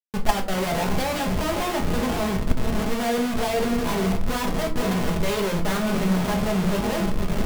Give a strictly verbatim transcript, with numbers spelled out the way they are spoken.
Estaba todavía las horas, todas las cosas nos iba a traer al espacio, pero nosotros estábamos en un espacio nosotros,